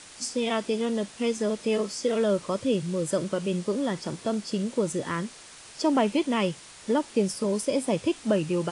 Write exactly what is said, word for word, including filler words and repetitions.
Sierra Pressure theo xê e lờ có thể mở rộng và bền vững là trọng tâm chính của dự án. Trong bài viết này, blog tiền số sẽ giải thích bảy điều